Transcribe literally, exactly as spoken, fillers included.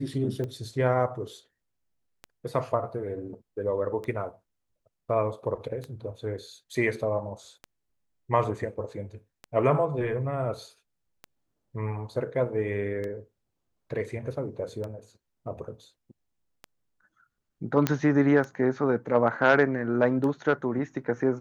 Y sí, sepsis ya, pues, esa parte del, del overbooking a cada dos por tres, entonces sí estábamos más del cien por ciento. Hablamos de unas mm, cerca de trescientas habitaciones aprox. Entonces sí dirías que eso de trabajar en el- la industria turística sí es